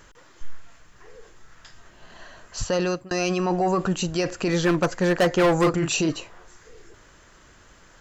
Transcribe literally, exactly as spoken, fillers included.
салют но я не могу выключить детский режим подскажи как его выключить